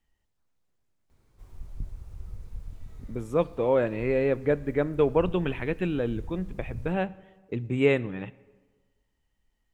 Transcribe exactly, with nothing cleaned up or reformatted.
بالظبط اه، يعني هي هي بجد جامده. وبرضه من الحاجات اللي اللي كنت بحبها البيانو يعني.